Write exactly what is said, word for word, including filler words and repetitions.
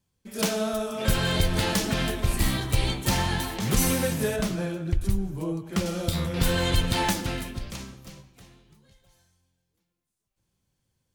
Louez l'Éternel de tous vos cœurs.